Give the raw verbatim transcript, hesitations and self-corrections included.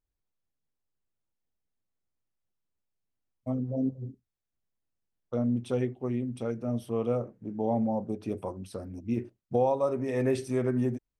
Ben, ben, ben bir çayı koyayım. Çaydan sonra bir boğa muhabbeti yapalım seninle. Bir boğaları bir eleştirelim.